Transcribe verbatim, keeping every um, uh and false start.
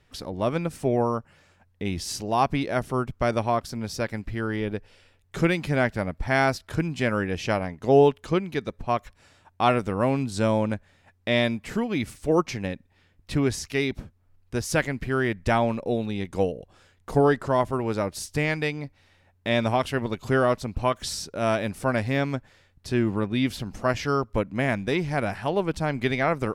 eleven to four, a sloppy effort by the Hawks in the second period. Couldn't connect on a pass, couldn't generate a shot on goal, couldn't get the puck out of their own zone, and truly fortunate to escape the second period down only a goal. Corey Crawford was outstanding, and the Hawks were able to clear out some pucks uh, in front of him to relieve some pressure. But, man, they had a hell of a time getting out of their